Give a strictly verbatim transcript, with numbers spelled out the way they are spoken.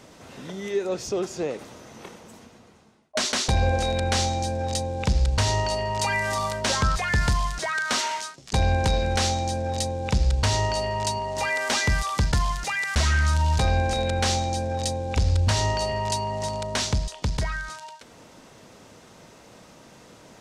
Yeah, that was so sick.